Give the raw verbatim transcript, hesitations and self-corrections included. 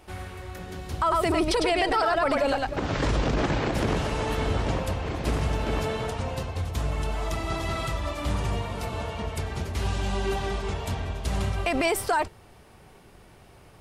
आ से मिछ बेबे धरा पड़ी गला ए बे स्वार्थ